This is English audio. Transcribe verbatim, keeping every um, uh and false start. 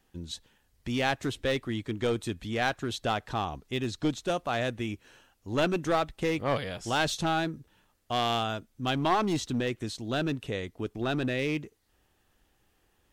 Beatrice Bakery. You can go to beatrice dot com. It is good stuff. I had the lemon drop cake oh, yes. last time. Uh, my mom used to make this lemon cake with lemonade.